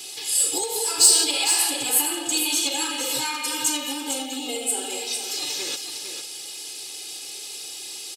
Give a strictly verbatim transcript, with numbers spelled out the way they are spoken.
Ruft auch schon der erste Passant, den ich gerade gefragt hatte, wo denn die Mensa wäre.